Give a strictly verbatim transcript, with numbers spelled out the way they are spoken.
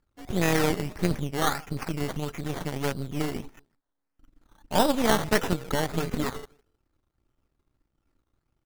scenario in Crimson Black considered more traditional red and blue. All of the aspects of golf are here.